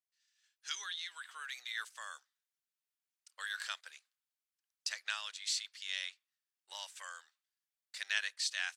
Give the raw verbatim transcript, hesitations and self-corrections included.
Who are you recruiting to your firm or your company? Technology, C P A, law firm, Kinetic Staff